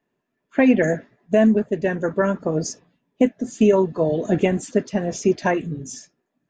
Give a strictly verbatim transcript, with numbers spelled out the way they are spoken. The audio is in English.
Prater, then with the Denver Broncos, hit the field goal against the Tennessee Titans.